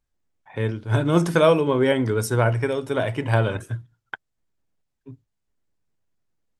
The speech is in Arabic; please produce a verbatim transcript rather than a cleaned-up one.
حلو. انا قلت في الاول اوباميانج، بس بعد كده قلت لا اكيد هالاند.